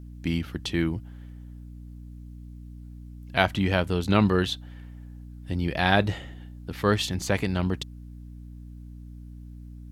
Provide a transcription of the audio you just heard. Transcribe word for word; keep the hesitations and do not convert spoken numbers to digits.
B for two. After you have those numbers, then you add the first and second number